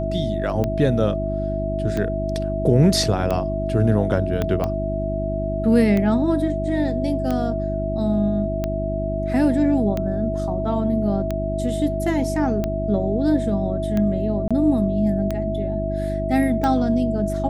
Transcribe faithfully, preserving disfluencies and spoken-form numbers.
地，然后变得就是拱起来了，就是那种感觉，对吧？对，然后就是那个嗯，还有就是我们跑到那个就是在下楼的时候其实没有那么明显的感觉，但是到了那个操